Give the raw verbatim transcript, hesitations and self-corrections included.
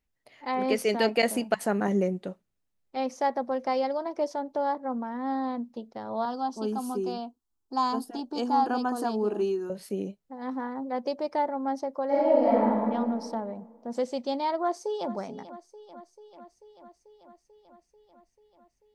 porque siento que así Exacto. pasa más lento. Exacto, porque hay algunas que son todas románticas o algo así Hoy como sí. que las Entonces es un típicas de romance colegio. aburrido, sí. Ajá, la típica romance de colegio ya, ya uno sabe. Entonces, si tiene algo así, es buena.